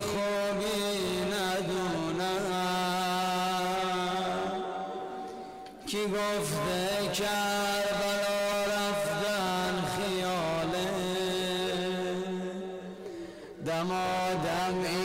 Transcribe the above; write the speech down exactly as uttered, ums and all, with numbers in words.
خوبی ندونم کی گفته کربلا رفتن خیاله دمادم